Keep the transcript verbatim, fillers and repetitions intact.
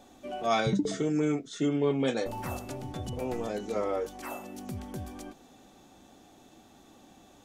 Like two more, two more minutes. Oh my god.